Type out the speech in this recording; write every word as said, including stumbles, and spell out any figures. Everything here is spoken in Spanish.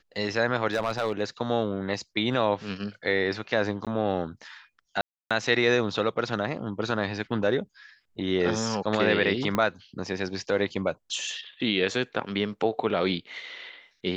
Esa de Mejor Llama a Saúl es como un spin-off, Ujú. eh, eso que hacen como una serie de un solo personaje, un personaje secundario, y Ah, es ok. como de Breaking Bad. No sé si has visto Breaking Bad. Sí, ese también poco la vi.